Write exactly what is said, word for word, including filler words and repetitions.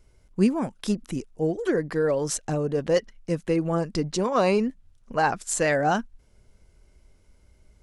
We won't keep the older girls out of it if they want to join, laughed Sarah.